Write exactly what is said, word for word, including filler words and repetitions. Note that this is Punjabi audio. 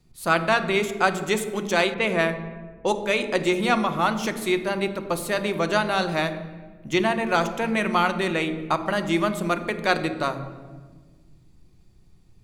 ਸਾਡਾ ਦੇਸ਼ ਅੱਜ ਜਿਸ ਉਚਾਈ 'ਤੇ ਹੈ, ਉਹ ਕਈ ਅਜਿਹੀਆਂ ਮਹਾਨ ਸ਼ਖਸੀਅਤਾਂ ਦੀ ਤਪੱਸਿਆ ਦੀ ਵਜ੍ਹਾ ਨਾਲ ਹੈ, ਜਿਨ੍ਹਾਂ ਨੇ ਰਾਸ਼ਟਰ ਨਿਰਮਾਣ ਦੇ ਲਈ ਆਪਣਾ ਜੀਵਨ ਸਮਰਪਿਤ ਕਰ ਦਿੱਤਾ।